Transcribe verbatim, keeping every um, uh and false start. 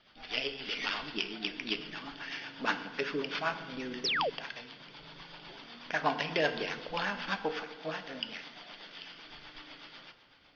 Vậy để bảo vệ giữ gìn nó bằng một cái phương pháp như lý ta thấy. Các con thấy đơn giản quá, pháp của Phật quá đơn giản.